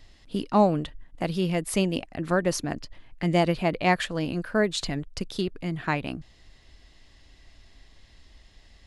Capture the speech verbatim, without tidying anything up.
He owned that he had seen the advertisement and that it had actually encouraged him to keep in hiding.